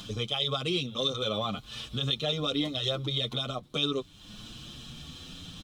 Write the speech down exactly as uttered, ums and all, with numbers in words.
desde Caibarien, no desde La Habana, desde Caibarien, allá en Villa Clara. Pedro,